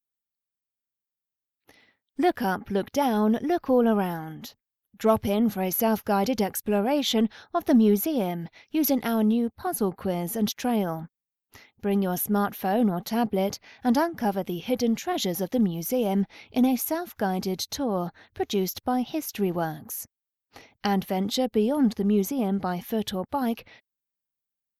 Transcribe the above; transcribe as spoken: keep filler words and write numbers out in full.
Look up, look down, look all around. Drop in for a self-guided exploration of the museum using our new puzzle quiz and trail. Bring your smartphone or tablet and uncover the hidden treasures of the museum in a self-guided tour produced by HistoryWorks. And venture beyond the museum by foot or bike